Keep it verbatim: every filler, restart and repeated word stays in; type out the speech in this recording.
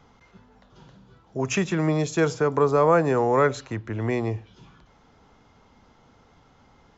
учитель в министерстве образования уральские пельмени